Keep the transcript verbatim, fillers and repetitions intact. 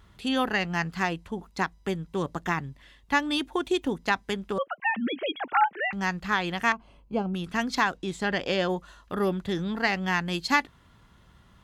ที่แรงงานไทยถูกจับเป็นตัวประกันทั้งนี้ผู้ที่ถูกจับเป็นตัวประกันไม่ใช่เฉพาะแรงงานไทยนะคะยังมีทั้งชาวอิสราเอลรวมถึงแรงงานในชาติ